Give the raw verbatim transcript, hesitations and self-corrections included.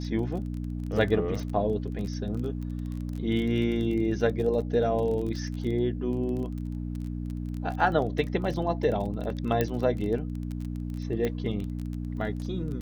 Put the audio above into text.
Silva. Zagueiro uhum. principal, eu tô pensando. E zagueiro lateral esquerdo... Ah, não, tem que ter mais um lateral, né? Mais um zagueiro. Seria quem? Marquinhos?